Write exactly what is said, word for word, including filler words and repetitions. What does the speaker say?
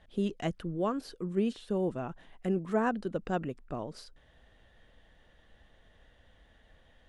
He at once reached over and grabbed the public pulse.